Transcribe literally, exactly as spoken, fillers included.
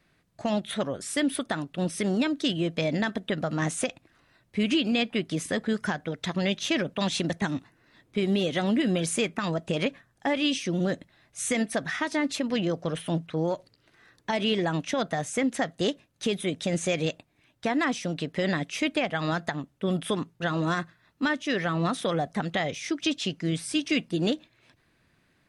공초로 샘수당 동심 냠기 유배 남부된바 마세 부리 내두기 서구카도 작년치로 동심부당 부미 랑류 멜세 당와테르 아리슝우 샘첩 하장 첨부 요구로 송투 아리랑초다 샘첩데 계주 캔세리 갸나슝기 변화 최대랑와당 돈좀 랑와 마주랑와 솔라 탐다 슈지치규 시주디니